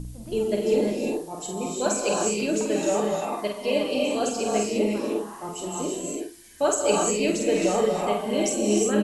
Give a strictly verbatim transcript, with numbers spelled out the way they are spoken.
in the queue. Option B, first executes the job that came in first in the queue. Option C, first executes the job that meets minimum